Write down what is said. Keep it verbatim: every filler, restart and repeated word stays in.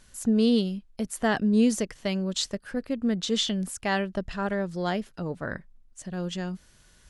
It's me. It's that music thing which the crooked magician scattered the powder of life over, said Ojo.